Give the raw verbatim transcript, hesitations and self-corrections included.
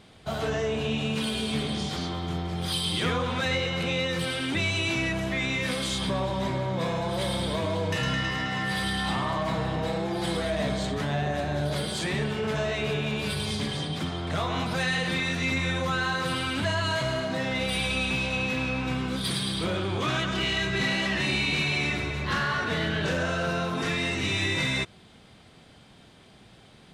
You're making me feel small. I'm rags wrapped in lace. Compared with you, I'm nothing. But would you believe I'm in love with you?